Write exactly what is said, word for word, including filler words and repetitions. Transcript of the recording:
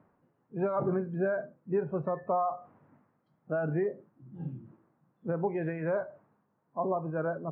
Yüce Rabbimiz bize bir fırsat daha verdi ve bu geceyi de Allah bizlere